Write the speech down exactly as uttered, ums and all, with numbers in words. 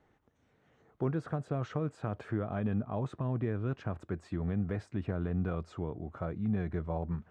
Bundeskanzler Scholz hat für einen Ausbau der Wirtschaftsbeziehungen westlicher Länder zur Ukraine geworben.